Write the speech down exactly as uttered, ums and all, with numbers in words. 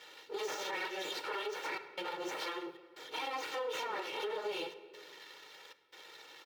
Missus Rogers is crying for all this time. Had us some charge and relief.